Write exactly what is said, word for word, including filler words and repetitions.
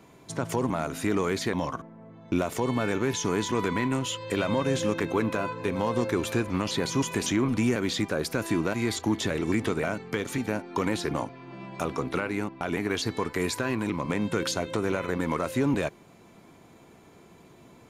Esta forma al cielo ese amor. La forma del beso es lo de menos, el amor es lo que cuenta, de modo que usted no se asuste si un día visita esta ciudad y escucha el grito de ah, pérfida, con ese no. Al contrario, alégrese porque está en el momento exacto de la rememoración de